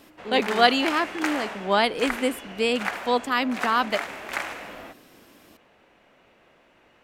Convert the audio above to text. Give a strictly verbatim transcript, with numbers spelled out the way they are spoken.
Like, what do you have for me? Like, what is this big full-time job that